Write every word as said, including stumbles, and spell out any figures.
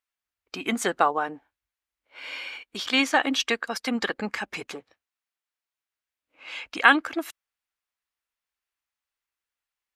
Die Inselbauern. Ich lese ein Stück aus dem dritten Kapitel. Die Ankunft